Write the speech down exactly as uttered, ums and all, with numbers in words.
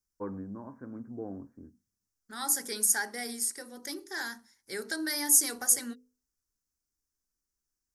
Nossa, é muito bom, assim. Nossa, quem sabe é isso que eu vou tentar. Eu também, assim, eu passei muito